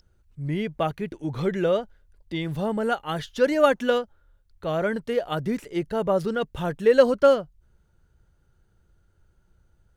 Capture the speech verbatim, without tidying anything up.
मी पाकीट उघडलं तेव्हा मला आश्चर्य वाटलं, कारण ते आधीच एका बाजूनं फाटलेलं होतं.